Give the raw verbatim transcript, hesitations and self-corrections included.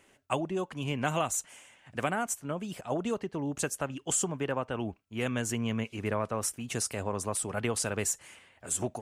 Audioknihy nahlas. dvanáct nových audiotitulů představí osm vydavatelů. Je mezi nimi i vydavatelství Českého rozhlasu Radioservis. Zvuk